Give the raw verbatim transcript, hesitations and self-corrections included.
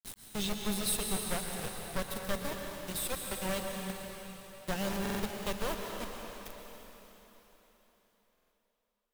que j'ai posé sur le boîte, boîte cadeau, bien sûr, que Noël, il n'y a rien de cadeau.